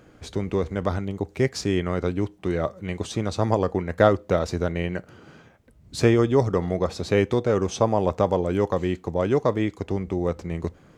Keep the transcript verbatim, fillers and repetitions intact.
Se tuntuu, että ne vähän niin kuin keksii noita juttuja niin kuin siinä samalla, kun ne käyttää sitä, niin se ei ole johdonmukaista. Se ei toteudu samalla tavalla joka viikko, vaan joka viikko tuntuu, että niin kuin